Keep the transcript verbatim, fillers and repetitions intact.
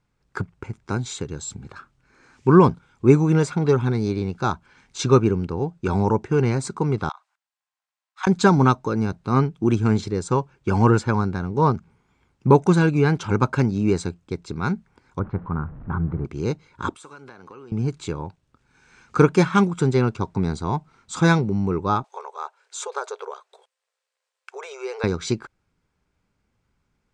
급했던 시절이었습니다. 물론 외국인을 상대로 하는 일이니까 직업 이름도 영어로 표현해야 했을 겁니다. 한자 문화권이었던 우리 현실에서 영어를 사용한다는 건 먹고 살기 위한 절박한 이유에서겠지만 어쨌거나 남들에 비해 앞서간다는 걸 의미했죠. 그렇게 한국전쟁을 겪으면서 서양 문물과 언어가 쏟아져 들어왔고 우리 유행가 역시